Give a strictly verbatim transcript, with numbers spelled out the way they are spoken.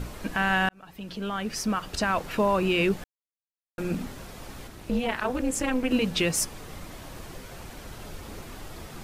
Um, I think your life's mapped out for you. Um, yeah, I wouldn't say I'm religious.